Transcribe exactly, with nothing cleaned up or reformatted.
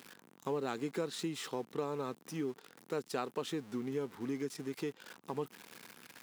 আমার আগেকার সেই সপ্রাণ আত্মীয় তার চারপাশের দুনিয়া ভুলে গেছে দেখে আমার